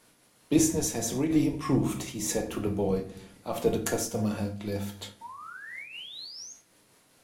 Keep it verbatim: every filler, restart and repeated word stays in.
"Business has really improved," he said to the boy after the customer had left.